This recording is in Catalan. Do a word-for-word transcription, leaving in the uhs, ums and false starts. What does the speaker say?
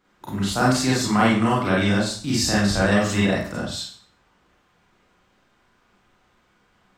Constàncies mai no aclarides i sense hereus directes.